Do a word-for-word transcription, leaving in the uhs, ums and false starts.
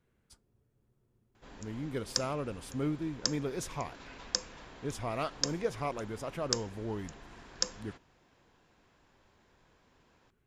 I mean, you can get a salad and a smoothie. I mean, look, it's hot. It's hot. I, when it gets hot like this, I try to avoid your